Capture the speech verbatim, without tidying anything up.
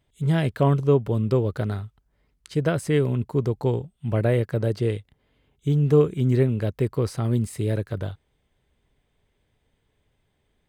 ᱤᱧᱟᱹᱜ ᱮᱠᱟᱣᱩᱱᱴ ᱫᱚ ᱵᱚᱱᱫᱚ ᱟᱠᱟᱱᱟ ᱪᱮᱫᱟᱜ ᱥᱮ ᱩᱱᱠᱩ ᱫᱚᱠᱚ ᱵᱟᱰᱟᱭ ᱟᱠᱟᱫᱟ ᱡᱮ ᱤᱧ ᱫᱚ ᱤᱧᱨᱮᱱ ᱜᱟᱛᱮ ᱠᱚ ᱥᱟᱣᱤᱧ ᱥᱮᱭᱟᱨ ᱟᱠᱟᱫᱟ ᱾